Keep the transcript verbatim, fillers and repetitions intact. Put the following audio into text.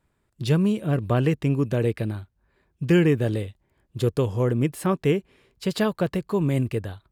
ᱡᱚᱢᱤ ᱟᱨ ᱵᱟᱞᱮ ᱛᱤᱸᱜᱩ ᱫᱟᱲᱮ ᱠᱟᱱᱟ ᱾ ᱫᱟᱹᱲ ᱮᱫᱟᱞᱮ ᱾ ᱡᱚᱛᱚ ᱦᱚᱲ ᱢᱤᱫ ᱥᱟᱶᱛᱮ ᱪᱮᱸᱪᱟᱣ ᱠᱟᱛᱮ ᱠᱚ ᱢᱮᱱ ᱠᱮᱫᱼᱟ